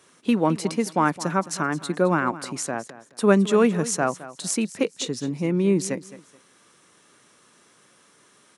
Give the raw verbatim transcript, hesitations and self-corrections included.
He wanted his wife to have time to go out, he said, to enjoy herself, to see pictures and hear music.